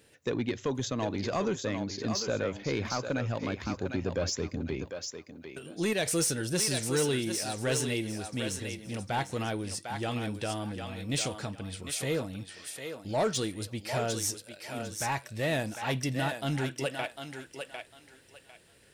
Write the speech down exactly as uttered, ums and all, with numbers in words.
that we get focused on all these other things instead of, hey, how can I help my people be the best they can be? LeadX listeners, this is really uh, resonating with me because, you know, back when I was young and dumb and my initial companies were failing, largely it was because back then I did not under, like,